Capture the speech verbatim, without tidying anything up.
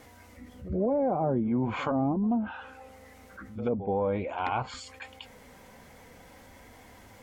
"Where are you from?" the boy asked.